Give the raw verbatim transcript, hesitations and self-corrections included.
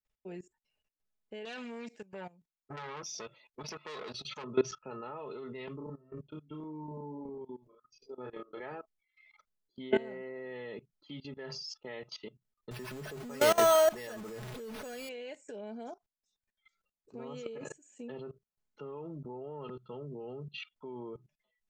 Pois. Ele é muito bom. Nossa, você falou, a gente falou desse canal, eu lembro muito do. Não sei se você vai lembrar, que é Kid versus Cat. Não sei se você conhece, Nossa, lembra? Eu conheço, aham. Uhum. Conheço, Nossa, sim. Era tão bom, era tão bom, tipo.